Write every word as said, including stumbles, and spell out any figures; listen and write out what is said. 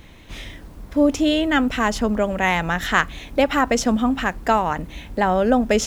ผู้ที่นำพาชมโรงแรมอะค่ะได้พาไปชมห้องพักก่อนแล้วลงไป